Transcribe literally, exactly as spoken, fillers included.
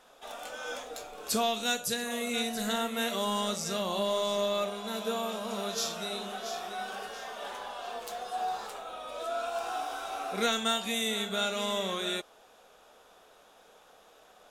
طاقت این همه آزار نداشتیم، رمقی برای